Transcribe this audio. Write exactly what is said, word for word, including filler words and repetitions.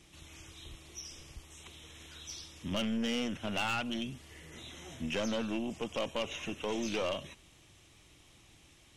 मन्ये धनादि जनरूप तपस्सुतौ च